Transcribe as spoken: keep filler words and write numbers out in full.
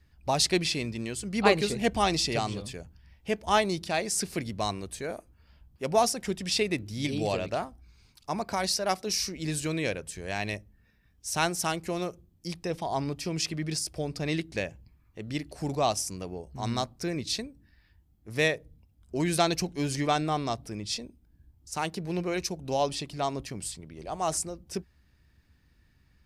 Başka bir şeyini dinliyorsun. Bir bakıyorsun şey. hep aynı şeyi Tabii anlatıyor. Canım. Hep aynı hikayeyi sıfır gibi anlatıyor. Ya bu aslında kötü bir şey de değil, değil bu arada. Ki. Ama karşı tarafta şu illüzyonu yaratıyor. Yani sen sanki onu ilk defa anlatıyormuş gibi bir spontanelikle, bir kurgu aslında bu. Hmm. Anlattığın için ve o yüzden de çok özgüvenli anlattığın için sanki bunu böyle çok doğal bir şekilde anlatıyormuşsun gibi geliyor. Ama aslında tıp